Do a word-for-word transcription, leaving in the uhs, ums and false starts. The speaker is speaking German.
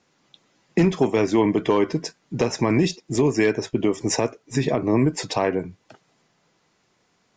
Introversion bedeutet, dass man nicht so sehr das Bedürfnis hat, sich anderen mitzuteilen.